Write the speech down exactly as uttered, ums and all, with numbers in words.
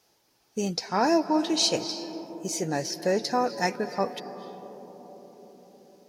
The entire watershed is the most fertile agricultural